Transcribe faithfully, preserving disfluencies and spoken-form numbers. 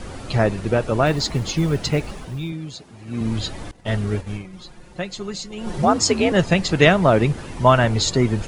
about the latest consumer tech news, views and reviews. Thanks for listening once again, and thanks for downloading. My name is Stephen